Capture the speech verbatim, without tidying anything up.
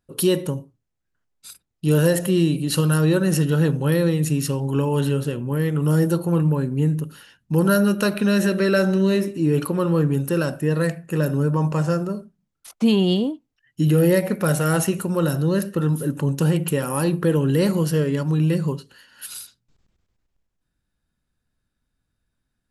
quieto. Yo sé que son aviones, ellos se mueven, si son globos, ellos se mueven, uno va viendo como el movimiento. Vos no has notado que una vez ve las nubes y ve como el movimiento de la Tierra, que las nubes van pasando. Sí, Y yo veía que pasaba así como las nubes, pero el, el punto se quedaba ahí, pero lejos, se veía muy lejos.